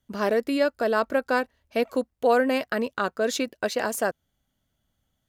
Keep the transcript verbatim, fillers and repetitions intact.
भारतीय कलाप्रकार हे खूब पोरणे आनी आकर्षीत अशे आसात.